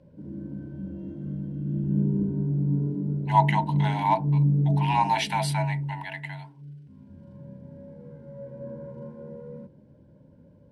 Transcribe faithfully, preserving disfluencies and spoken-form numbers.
Yok yok. Ee, okulun anlaştığı hastaneye gitmem gerekiyordu.